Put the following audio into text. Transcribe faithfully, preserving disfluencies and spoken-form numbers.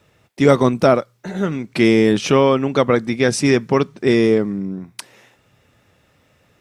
Te iba a contar que yo nunca practiqué así deporte, eh,